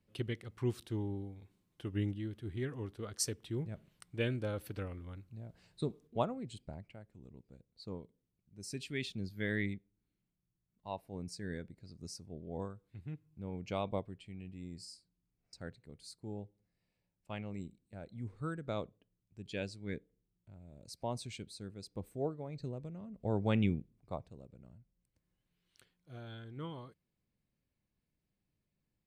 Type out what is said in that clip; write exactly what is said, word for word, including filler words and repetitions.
Quebec approved to to bring you to here or to accept you, yep. then the federal one. Yeah. So why don't we just backtrack a little bit? So the situation is very awful in Syria because of the civil war. Mm-hmm. No job opportunities. It's hard to go to school. Finally, uh, you heard about the Jesuit uh, sponsorship service before going to Lebanon or when you got to Lebanon? Uh, no.